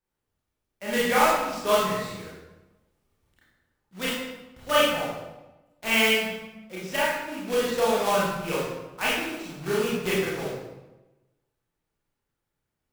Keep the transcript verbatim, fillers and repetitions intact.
And then God has done this here with play calling. And exactly what is going on in the field, I think it's really difficult